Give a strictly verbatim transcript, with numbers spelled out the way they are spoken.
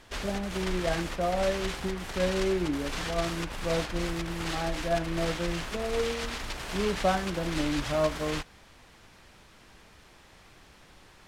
Tragedy, I'm sorry to say, as one floating my grandmother's day, you find them in trouble.